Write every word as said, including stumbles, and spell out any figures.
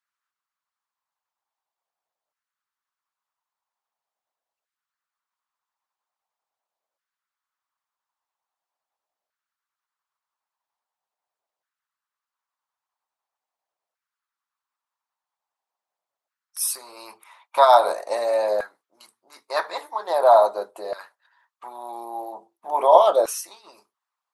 Sim, cara, é, é bem remunerado até. Por, por hora, sim,